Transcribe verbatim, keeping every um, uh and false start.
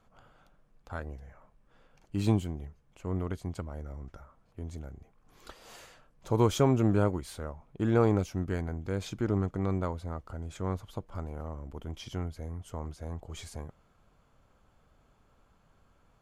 다행이네요. 이진주님, 좋은 노래 진짜 많이 나온다. 윤진아님, 저도 시험 준비하고 있어요. 일 년이나 준비했는데 십 일 후면 끝난다고 생각하니 시원섭섭하네요. 모든 취준생, 수험생, 고시생